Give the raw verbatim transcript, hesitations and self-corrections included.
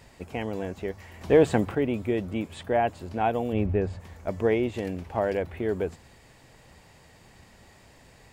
The camera lens here, there are some pretty good deep scratches, not only this abrasion part up here, but